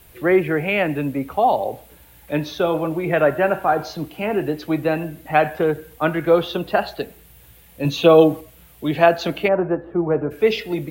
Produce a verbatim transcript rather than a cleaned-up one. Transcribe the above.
raise your hand and be called. And so when we had identified some candidates, we then had to undergo some testing. And so we've had some candidates who had officially